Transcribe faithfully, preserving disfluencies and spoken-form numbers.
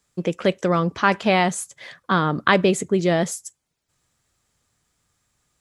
they clicked the wrong podcast. Um, I basically just